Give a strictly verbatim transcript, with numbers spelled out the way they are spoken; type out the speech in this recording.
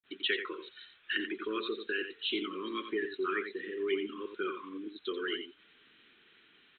in Chekhov. And because of that, she no longer feels like the heroine of her own story.